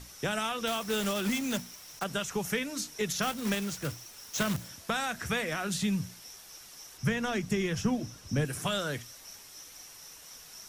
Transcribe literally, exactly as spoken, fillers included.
Jeg har aldrig oplevet noget lignende, at der skulle findes et sådan menneske, som bare kvæg alle sine venner i D S U, Mette Frederiksen.